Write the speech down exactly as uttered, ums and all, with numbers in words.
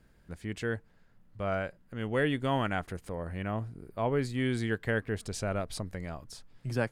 the future. But I mean, where are you going after Thor? You know, always use your characters to set up something else. Exactly.